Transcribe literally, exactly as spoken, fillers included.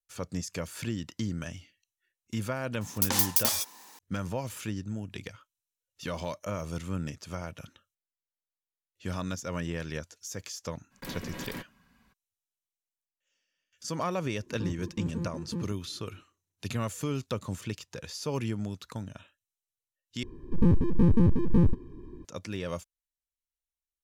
för att ni ska ha frid i mig. I världen får ni lida, men var fridmodiga. Jag har övervunnit världen. Johannes evangeliet sexton trettiotre. Som alla vet är livet ingen dans på rosor. Det kan vara fullt av konflikter, sorg och motgångar. Att leva